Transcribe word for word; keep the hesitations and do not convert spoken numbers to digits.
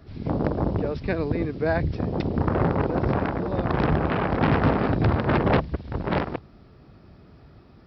Gal's kind of leaning back to let some blow.